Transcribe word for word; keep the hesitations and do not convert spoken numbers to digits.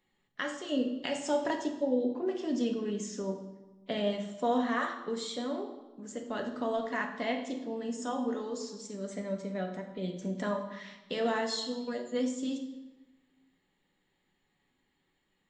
Assim, é só para tipo, como é que eu digo isso? É, forrar o chão, você pode colocar até tipo um lençol grosso se você não tiver o tapete. Então, eu acho um exercício.